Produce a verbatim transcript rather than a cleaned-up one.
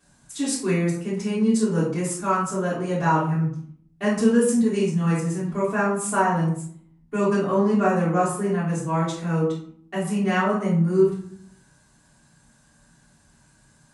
Mister Squeers continued to look disconsolately about him, and to listen to these noises in profound silence, broken only by the rustling of his large coat, as he now and then moved